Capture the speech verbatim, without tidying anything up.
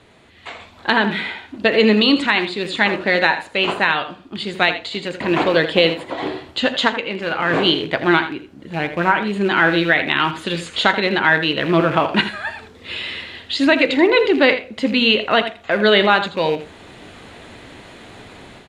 Um, but in the meantime, she was trying to clear that space out. She's like, she just kind of told her kids, ch chuck it into the R V, that we're not, like, we're not using the R V right now. So just chuck it in the R V, their motorhome. She's like, it turned into be, to be like a really logical